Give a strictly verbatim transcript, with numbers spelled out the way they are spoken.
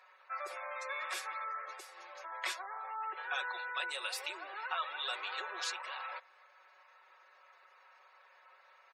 Acompanya l'estiu amb la millor música.